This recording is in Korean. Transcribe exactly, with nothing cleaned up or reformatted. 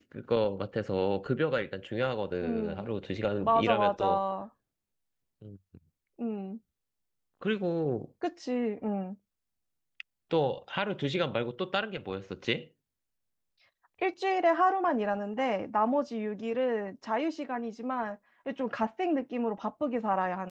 그거 같아서 급여가 일단 중요하거든. 응, 하루 두 시간 맞아, 일하면 또. 맞아. 음. 응, 그리고 그치, 응. 또 하루 두 시간 말고 또 다른 게 뭐였었지? 일주일에 하루만 일하는데 나머지 육 일은 자유시간이지만 좀 갓생 느낌으로 바쁘게 살아야